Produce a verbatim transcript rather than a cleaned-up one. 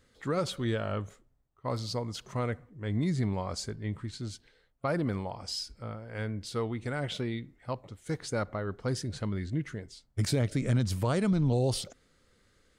stress we have causes all this chronic magnesium loss. It increases vitamin loss. Uh, and so we can actually help to fix that by replacing some of these nutrients. Exactly. And it's vitamin loss